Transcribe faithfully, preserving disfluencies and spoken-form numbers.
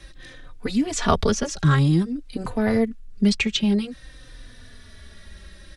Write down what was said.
"Were you as helpless as I am?" inquired Mister Channing.